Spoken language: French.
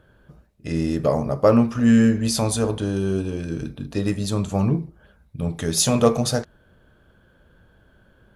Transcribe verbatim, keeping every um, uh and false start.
Et bah, on n'a pas non plus huit cents heures de, de- de télévision devant nous. Donc, euh, si on doit consacrer